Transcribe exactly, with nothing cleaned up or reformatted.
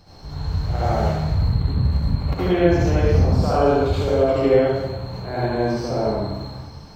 Uh, even as nice on the side of the trail here, and as um,